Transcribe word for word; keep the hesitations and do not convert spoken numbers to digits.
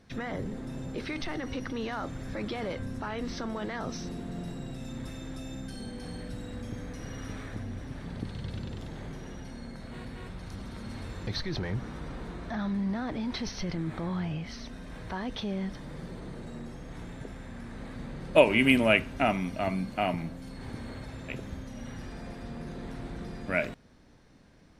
Men, if you're trying to pick me up, forget it. Find someone else. Excuse me? I'm not interested in boys. Bye, kid. Oh, you mean like, um, um, um... Right.